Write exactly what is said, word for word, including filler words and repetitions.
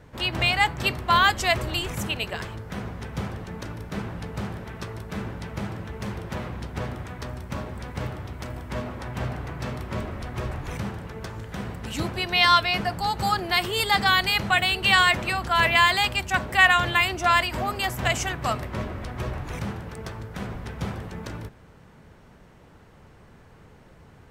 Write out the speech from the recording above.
कि मेरठ की पांच एथलीट्स की निगाहें। यूपी में आवेदकों को नहीं लगाने पड़ेंगे आरटीओ कार्यालय के चक्कर, ऑनलाइन जारी होंगे स्पेशल परमिट।